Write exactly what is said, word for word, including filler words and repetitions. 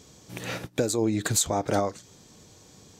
Bezel, you can swap it out.